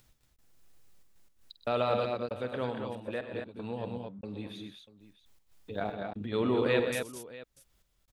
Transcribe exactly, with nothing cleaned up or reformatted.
لا لا، بس على فكرة هم في الآخر بيقدموها بنضيف. يعني بيقولوا ايه بس